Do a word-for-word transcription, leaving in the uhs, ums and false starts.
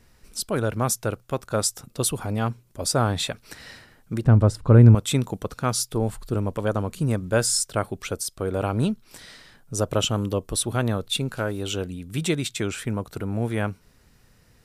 Spoilermaster, podcast do słuchania po seansie. Witam Was w kolejnym odcinku podcastu, w którym opowiadam o kinie bez strachu przed spoilerami. Zapraszam do posłuchania odcinka, jeżeli widzieliście już film, o którym mówię,